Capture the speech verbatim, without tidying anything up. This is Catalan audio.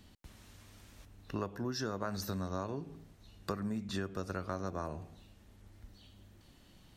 La pluja abans de Nadal, per mitja pedregada val.